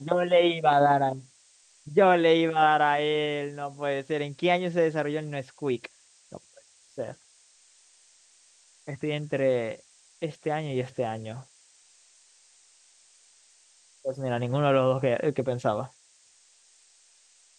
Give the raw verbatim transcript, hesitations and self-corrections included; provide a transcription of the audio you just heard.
Yo le iba a dar a, yo le iba a dar a él, no puede ser. ¿En qué año se desarrolló el Nesquik? No puede ser. Estoy entre este año y este año. Pues mira, ninguno de los dos que, que pensaba.